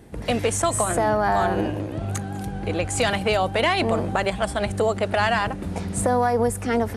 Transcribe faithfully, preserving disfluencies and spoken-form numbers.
Empezó con, so, um, con lecciones de ópera y por mm. varias razones tuvo que parar. So I was kind of